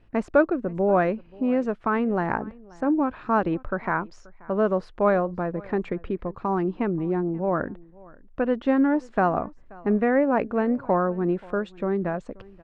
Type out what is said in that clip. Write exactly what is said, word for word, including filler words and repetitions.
I spoke of the boy. He is a fine lad, somewhat haughty perhaps, a little spoiled by the country people calling him the young lord, but a generous fellow, and very like Glencore when he first joined us at